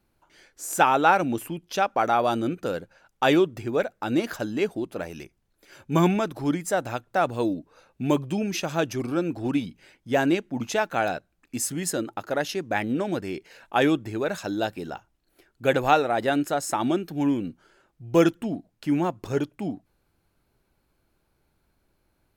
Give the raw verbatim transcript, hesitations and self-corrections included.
सालार मसूदच्या पाडावानंतर अयोध्येवर अनेक हल्ले होत राहिले. महम्मद घोरीचा धाकटा भाऊ मखदूम शहा झुर्रन घोरी याने पुढच्या काळात इसवी सन अकराशे ब्याण्णव मध्ये अयोध्येवर हल्ला केला. गढवाल राजांचा सामंत म्हणून बरतू किंवा भरतू